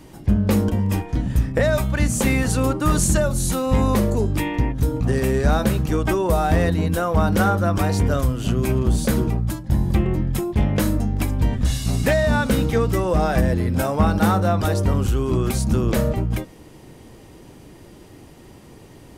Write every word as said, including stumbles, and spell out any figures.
Eu preciso do seu suco, dê a mim que eu dou a ele, não há nada mais tão justo. Dê a mim que eu dou a ele, não há nada mais tão justo.